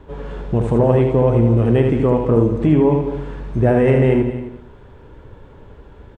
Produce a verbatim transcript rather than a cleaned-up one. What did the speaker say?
morfológicos, inmunogenéticos, productivos, de A D N.